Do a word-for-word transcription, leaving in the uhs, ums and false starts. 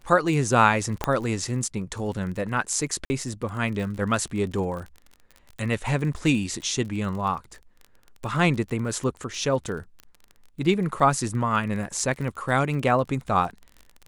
Partly his eyes and partly his instinct told him that not six paces behind him there must be a door, and if heaven please it should be unlocked. Behind it they must look for shelter. It even crossed his mind in that second of crowding, galloping thought